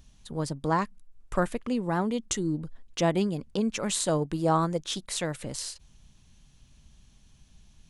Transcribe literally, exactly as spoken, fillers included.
was a black, perfectly rounded tube jutting an inch or so beyond the cheek surface.